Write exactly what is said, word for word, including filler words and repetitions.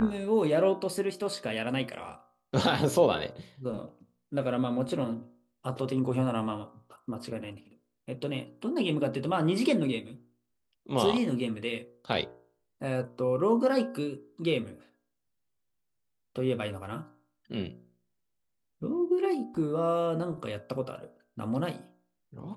ムをやろうとする人しかやらないから。そうだね。そう。だからまあもちろん圧倒的に好評ならまあ間違いないんだけど。えっとね、どんなゲームかっていうと、まあ二次元のゲーム。まあ、ツーディー のゲームで、はい。えっと、ローグライクゲームと言えばいいのかな。うん。ローグライクはなんかやったことある？なんもない？